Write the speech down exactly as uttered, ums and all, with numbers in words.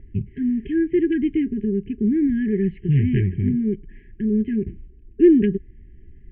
あのキャンセルが出てることが結構まあまああるらしくて、うん、あのもちろん運だと